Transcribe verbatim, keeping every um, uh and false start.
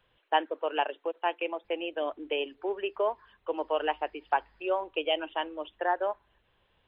tanto por la respuesta que hemos tenido del público como por la satisfacción que ya nos han mostrado